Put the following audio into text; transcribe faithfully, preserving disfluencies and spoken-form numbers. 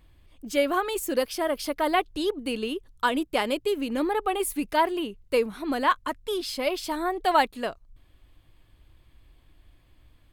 जेव्हा मी सुरक्षारक्षकाला टीप दिली आणि त्याने ती विनम्रपणे स्वीकारली तेव्हा मला अतिशय शांत वाटलं.